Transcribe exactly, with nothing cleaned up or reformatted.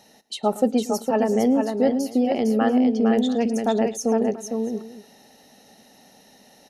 Ich hoffe, dieses hoffe, Parlament, Parlament wird hier in Mann die Menschenrechtsverletzungen